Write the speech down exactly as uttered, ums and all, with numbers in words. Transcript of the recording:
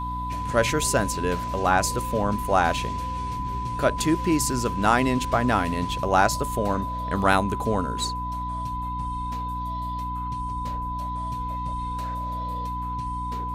Pressure sensitive elastoform flashing. Cut two pieces of nine inch by nine inch elastoform and round the corners.